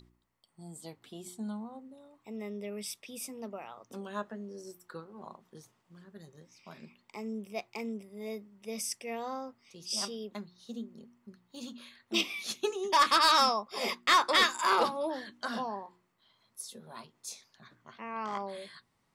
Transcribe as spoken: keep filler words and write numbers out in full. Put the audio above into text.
Is there peace in the world now? And then there was peace in the world. And what happened to this girl? What happened to this one? And the, and the, this girl, Daisy, she... I'm, I'm hitting you. I'm hitting I'm hitting you. Ow! Ow, ow, ow! Oh. That's right. Ow.